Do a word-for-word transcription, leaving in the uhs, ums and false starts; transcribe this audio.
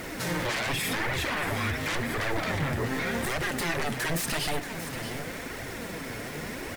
Künstliche